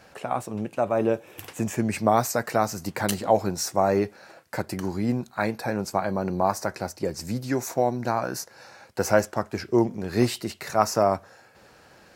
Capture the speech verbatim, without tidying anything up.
Class und mittlerweile sind für mich Masterclasses, die kann ich auch in zwei Kategorien einteilen, und zwar einmal eine Masterclass, die als Videoform da ist. Das heißt praktisch irgendein richtig krasser